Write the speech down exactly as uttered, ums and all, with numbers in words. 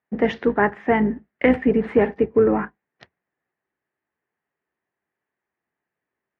testu bat zen, ez iritzi artikulua.